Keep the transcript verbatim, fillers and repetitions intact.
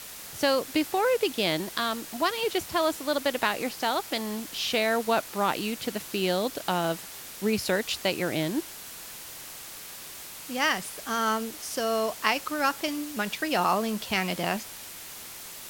So before we begin, um, why don't you just tell us a little bit about yourself and share what brought you to the field of research that you're in? Yes. Um, so I grew up in Montreal in Canada.